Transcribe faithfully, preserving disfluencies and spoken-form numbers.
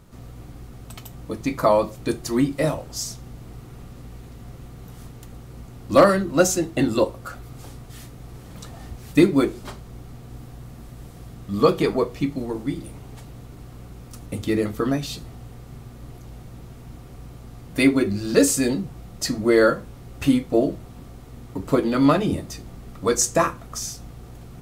what they call the three L's. Learn, listen, and look. They would look at what people were reading and get information. They would listen to where people were putting their money into, what stocks,